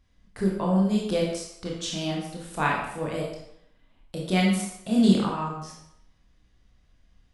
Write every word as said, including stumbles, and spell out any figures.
could only get the chance to fight for it against any odds.